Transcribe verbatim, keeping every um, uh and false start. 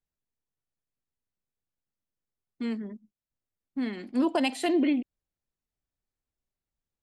हम्म हम्म हम्म वो connection build.